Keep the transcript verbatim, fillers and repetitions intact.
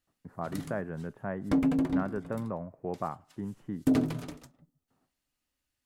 法利赛人的差役，拿着灯笼、火把、兵器。